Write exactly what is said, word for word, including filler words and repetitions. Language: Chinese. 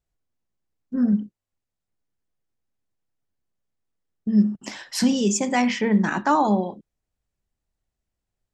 嗯嗯，所以现在是拿到